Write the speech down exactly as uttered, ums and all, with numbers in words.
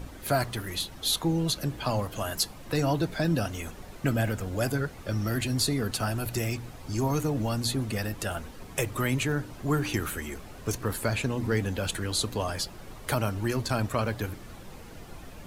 Factories, schools, and power plants, they all depend on you. No matter the weather, emergency, or time of day, you're the ones who get it done. At Grainger, we're here for you with professional-grade industrial supplies. Count on real-time product of